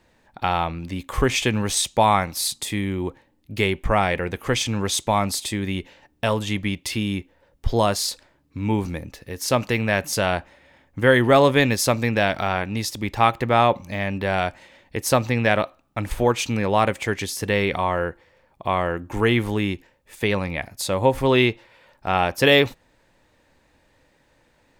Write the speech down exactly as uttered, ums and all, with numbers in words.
um, the Christian response to gay pride, or the Christian response to the L G B T plus movement. It's something that's uh, very relevant. It's something that uh, needs to be talked about, and uh, it's something that uh, unfortunately a lot of churches today are are gravely failing at. So hopefully uh, today